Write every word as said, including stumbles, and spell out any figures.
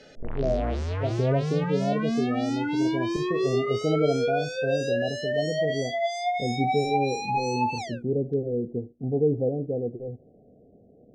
La cantidad de la ciencia de arte que ya no se reconociste, eso lo que comentaba fue que más resaltando por la, el tipo de, de infraestructura que, que es un poco diferente a lo que es